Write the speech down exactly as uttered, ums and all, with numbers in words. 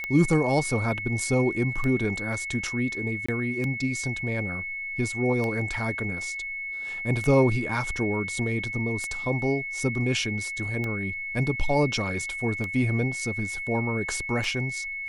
Luther also had been so imprudent as to treat in a very indecent manner his royal antagonist, and though he afterwards made the most humble submissions to Henry and apologized for the vehemence of his former expressions,